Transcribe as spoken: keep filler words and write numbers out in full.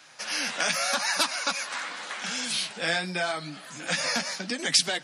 And um, I didn't expect